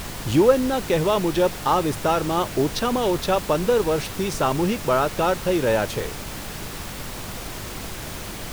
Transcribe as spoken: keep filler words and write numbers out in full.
યુએનના કહેવા મુજબ આ વિસ્તારમાં ઓછામાં ઓછા પંદર વર્ષથી સામૂહિક બળાત્કાર થઈ રહ્યા છે.